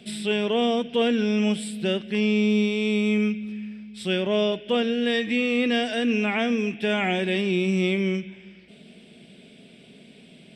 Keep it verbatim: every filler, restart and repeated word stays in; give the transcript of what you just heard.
الصراط المستقيم صراط الذين أنعمت عليهم